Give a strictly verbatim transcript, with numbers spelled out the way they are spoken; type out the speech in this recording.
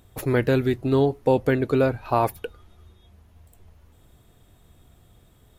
Of metal with no perpendicular haft.